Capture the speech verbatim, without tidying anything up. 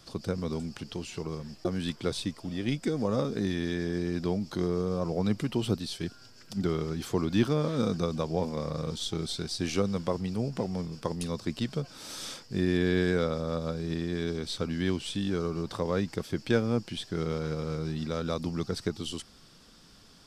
Notre thème donc plutôt sur le, la musique classique ou lyrique, voilà, et donc euh, alors on est plutôt satisfait, de, il faut le dire, d'avoir euh, ce, ces, ces jeunes parmi nous, parmi, parmi notre équipe, et, euh, et saluer aussi euh, le travail qu'a fait Pierre, puisqu'il euh, a la double casquette ce